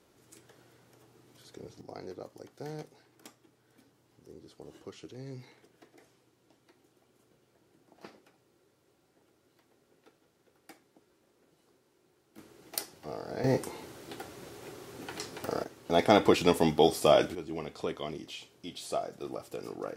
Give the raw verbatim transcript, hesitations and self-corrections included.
Just going to line it up like that. Then you just want to push it in. Alright. Alright. And I kind of push it in from both sides because you want to click on each each side, the left and the right.